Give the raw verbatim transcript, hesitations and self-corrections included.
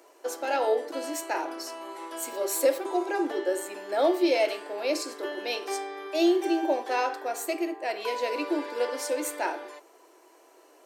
para outros estados. Se você for comprar mudas e não vierem com estes documentos, entre em contato com a Secretaria de Agricultura do seu estado.